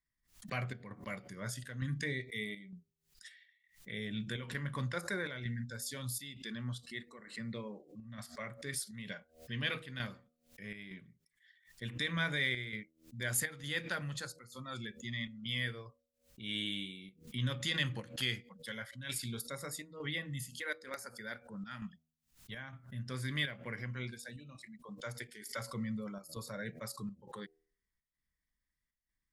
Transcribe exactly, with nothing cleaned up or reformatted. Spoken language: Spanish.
parte por parte. Básicamente, eh, el, de lo que me contaste de la alimentación, sí, tenemos que ir corrigiendo unas partes. Mira, primero que nada, eh, el tema de, de hacer dieta, muchas personas le tienen miedo y, y no tienen por qué, porque a la final si lo estás haciendo bien, ni siquiera te vas a quedar con hambre, ¿ya? Entonces mira, por ejemplo, el desayuno que me contaste que estás comiendo las dos arepas con un poco de